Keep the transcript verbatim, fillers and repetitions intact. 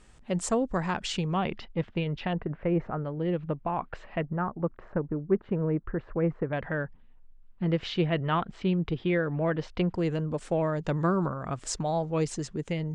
And so perhaps she might, if the enchanted face on the lid of the box had not looked so bewitchingly persuasive at her, and if she had not seemed to hear more distinctly than before the murmur of small voices within,